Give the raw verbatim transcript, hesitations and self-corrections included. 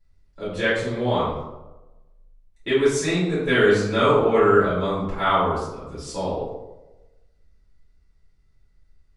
Objection one. It would seem that there is no order among the powers of the soul.